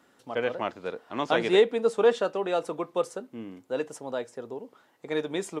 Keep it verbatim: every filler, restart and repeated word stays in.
ಮಾಡ್ತಿದ್ದಾರೆ. A ಪಿಯಿಂದ Suresh Rathore also good person, ದಲಿತ ಸಮುದಾಯಕ್ಕೆ ಸೇರಿದವರು. ಯಾಕಂದ್ರೆ ಇದು ಮೀಸಲು